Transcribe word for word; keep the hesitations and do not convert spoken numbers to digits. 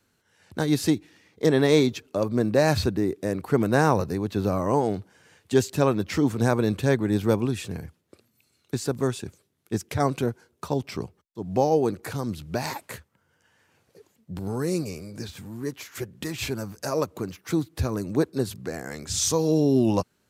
Now, you see, in an age of mendacity and criminality, which is our own, just telling the truth and having integrity is revolutionary. It's subversive. It's countercultural. So Baldwin comes back bringing this rich tradition of eloquence, truth-telling, witness-bearing, soul